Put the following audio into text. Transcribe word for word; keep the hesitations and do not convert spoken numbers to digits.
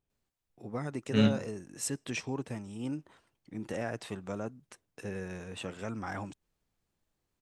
وبعد كده امم. آه، ست شهور تانيين انت قاعد في البلد، آه، شغال معاهم